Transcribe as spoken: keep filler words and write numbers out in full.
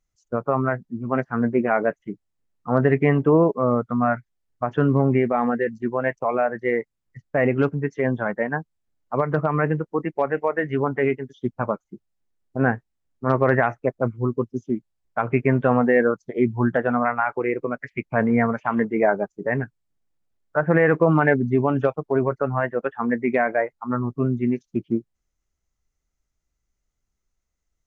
যত আমরা জীবনের সামনের দিকে আগাচ্ছি, আমাদের কিন্তু আহ, তোমার বাচন ভঙ্গি বা আমাদের জীবনে চলার যে স্টাইল, এগুলো কিন্তু চেঞ্জ হয়, তাই না? আবার দেখো, আমরা কিন্তু প্রতি পদে পদে জীবন থেকে কিন্তু শিক্ষা পাচ্ছি, তাই না? মনে করো যে আজকে একটা ভুল করতেছি, কালকে কিন্তু আমাদের হচ্ছে এই ভুলটা যেন আমরা না করি, এরকম একটা শিক্ষা নিয়ে আমরা সামনের দিকে আগাচ্ছি, তাই না? আসলে এরকম মানে জীবন যত পরিবর্তন হয়, যত সামনের দিকে আগায়, আমরা নতুন জিনিস শিখি।